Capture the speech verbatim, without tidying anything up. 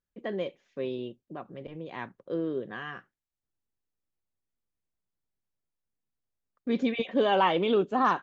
แต่เน็ตฟรีแบบไม่ได้มีแอปอื่นนะวีทีวีคืออะไรไม่รู้จัก